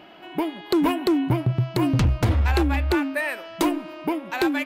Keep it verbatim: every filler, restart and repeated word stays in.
Boom, boom, boom, boom. Ela vai batendo. Boom, boom. Ela vai